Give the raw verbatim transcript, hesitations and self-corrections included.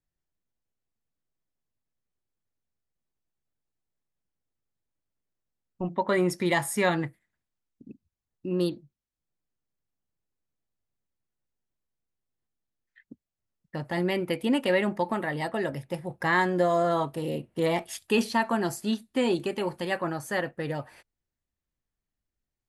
Un poco de inspiración. Mi, Totalmente. Tiene que ver un poco en realidad con lo que estés buscando, que, que, que ya conociste y que te gustaría conocer, pero